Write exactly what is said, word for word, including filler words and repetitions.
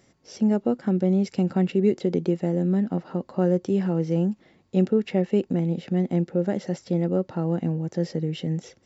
Singapore companies can contribute to the development of quality housing, improve traffic management and provide sustainable power and water solutions.